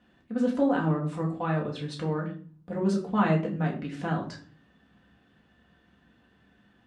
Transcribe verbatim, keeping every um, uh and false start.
It was a full hour before quiet was restored, but it was a quiet that might be felt.